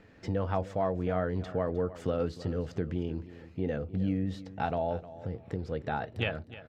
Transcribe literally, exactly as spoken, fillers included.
to know how far we are into our workflows, to know if they're being, you know, used at all, things like that. Yeah. yeah.